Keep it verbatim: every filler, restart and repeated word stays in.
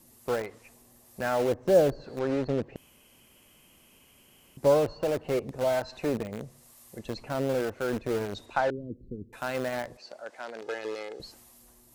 for age. Now with this, we're using the borosilicate glass tubing, which is commonly referred to as Pyrex or Kymax, our common brand names.